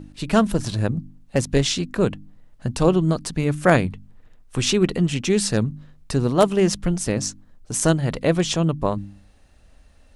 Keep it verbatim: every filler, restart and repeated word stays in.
She comforted him as best she could, and told him not to be afraid, for she would introduce him to the loveliest princess the sun had ever shone upon.